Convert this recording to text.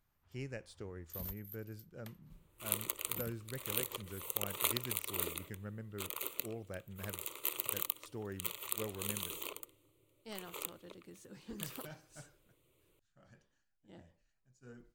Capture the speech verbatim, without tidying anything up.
hear that story from you, but as, um, um, those recollections are quite vivid for you. You can remember all that and have that story well remembered. Yeah, and I've told it a gazillion times. Right. Yeah. Okay. And so